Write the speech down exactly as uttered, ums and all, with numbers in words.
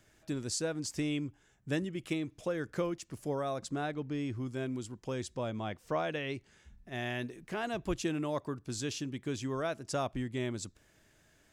into the sevens team. Then you became player coach before Alex Magleby, who then was replaced by Mike Friday, and it kind of put you in an awkward position because you were at the top of your game as a